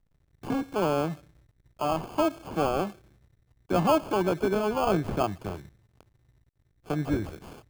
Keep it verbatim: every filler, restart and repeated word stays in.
people are hopeful, they're hopeful that they're going to learn something from Jesus.